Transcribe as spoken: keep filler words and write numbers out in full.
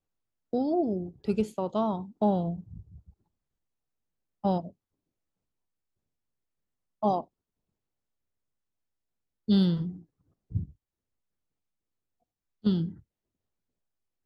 오, 되게 싸다. 어, 어, 어, 음, 음.